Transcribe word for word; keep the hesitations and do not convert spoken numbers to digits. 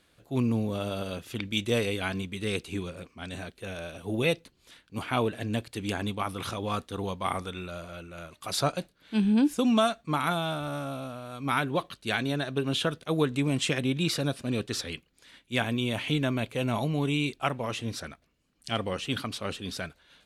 نكون في البداية يعني بداية هو معناها كهواة نحاول أن نكتب يعني بعض الخواطر وبعض القصائد، ثم مع مع الوقت يعني أنا نشرت أول ديوان شعري لي سنة ثمانية وتسعين، يعني حينما كان عمري أربعة وعشرين سنة، أربعة وعشرين خمسة وعشرين سنة.